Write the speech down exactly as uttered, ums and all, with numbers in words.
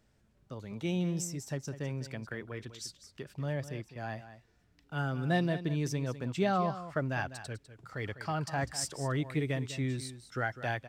building games, these types of things. Again, great way to just get familiar with the A P I. Um, and then I've been using OpenGL from that to create a context, or you could again choose DirectX